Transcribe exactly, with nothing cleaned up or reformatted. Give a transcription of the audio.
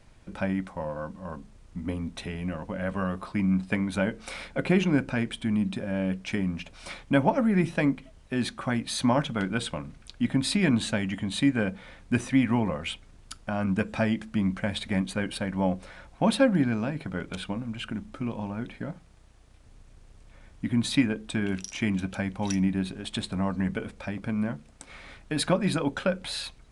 pipe or, or maintain or whatever, or clean things out. Occasionally the pipes do need uh, changed. Now what I really think is quite smart about this one, you can see inside, you can see the, the three rollers and the pipe being pressed against the outside wall. What I really like about this one, I'm just going to pull it all out here. You can see that to change the pipe all you need is it's just an ordinary bit of pipe in there. It's got these little clips